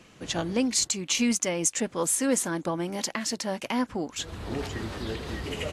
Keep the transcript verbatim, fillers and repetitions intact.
which are linked to Tuesday's triple suicide bombing at Ataturk Airport.